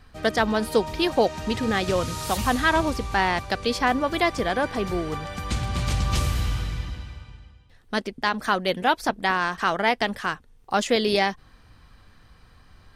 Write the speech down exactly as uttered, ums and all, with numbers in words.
ประจำวันศุกร์ที่หกมิถุนายนสองพันห้าร้อยหกสิบแปดกับดิฉันววิดาจิรเลิศไพบูลย์มาติดตามข่าวเด่นรอบสัปดาห์ข่าวแรกกันค่ะออสเตรเลีย